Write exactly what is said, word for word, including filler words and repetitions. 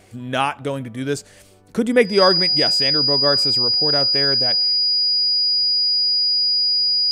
not going to do this. Could you make the argument? Yes, Xander Bogaerts, there's a report out there that